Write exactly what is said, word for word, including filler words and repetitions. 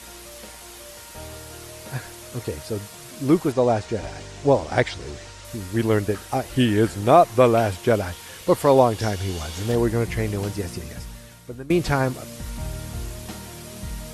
Okay, so Luke was the last Jedi. Well, actually, we learned that uh, he is not the last Jedi. But for a long time he was. And they were going to train new ones. Yes, yes, yes. But in the meantime,